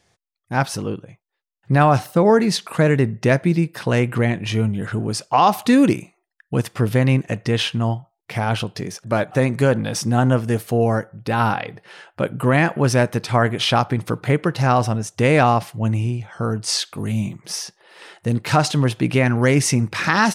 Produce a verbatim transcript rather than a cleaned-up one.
Absolutely. Now, authorities credited Deputy Clay Grant Junior, who was off duty, with preventing additional casualties. But thank goodness, none of the four died. But Grant was at the Target shopping for paper towels on his day off when he heard screams. Then customers began racing past